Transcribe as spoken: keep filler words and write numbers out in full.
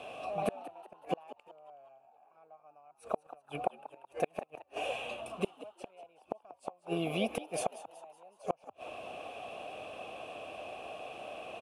du point de réalité. Des fois, tu ne réalises pas quand tu sauves des vies, tu es sur l'adrénaline, tu vas